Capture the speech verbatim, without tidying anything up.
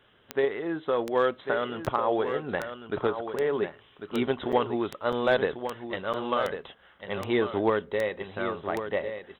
there is a word, sound, and power in that, because clearly, even to one who is unlettered and unlearned, and hears the word dead, it sounds like dead.